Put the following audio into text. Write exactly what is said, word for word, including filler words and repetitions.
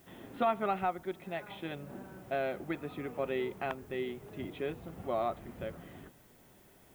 So I feel I have a good connection uh, with the student body and the teachers. Well, I like to think so.